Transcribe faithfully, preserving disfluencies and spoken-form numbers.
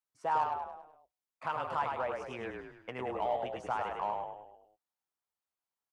Sal, kind of a tight race here, and it will all be decided on